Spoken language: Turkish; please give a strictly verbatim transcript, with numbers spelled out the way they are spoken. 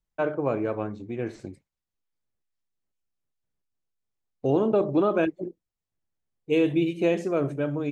şarkı var yabancı bilirsin. Onun da buna benzer evet bir hikayesi varmış. Ben bunu